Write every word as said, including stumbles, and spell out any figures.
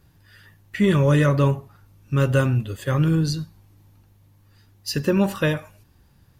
Puis en regardant madame de Ferneuse: — C'était mon frère.